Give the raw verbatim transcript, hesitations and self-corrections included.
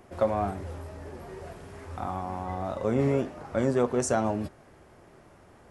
kama oyinza okwesanga